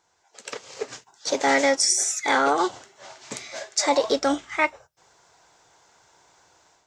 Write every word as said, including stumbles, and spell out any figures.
기다려주세요. 자리 이동할